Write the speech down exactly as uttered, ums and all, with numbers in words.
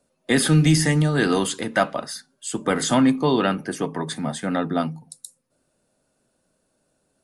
Es un diseño de dos etapas, supersónico durante su aproximación al blanco.